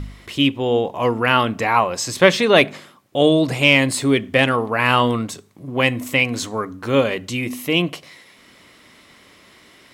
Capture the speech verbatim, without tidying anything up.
people around Dallas, especially like old hands who had been around when things were good. Do you think